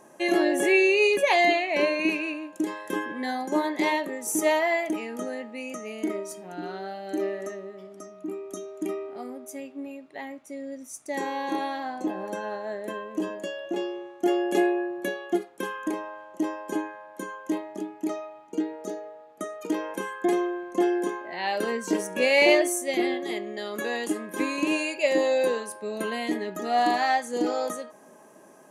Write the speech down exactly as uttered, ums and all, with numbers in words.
it was easy. No one ever said it would be this hard. Oh, take me back to the start. I was just guessing at numbers and figures, pulling the puzzles apart.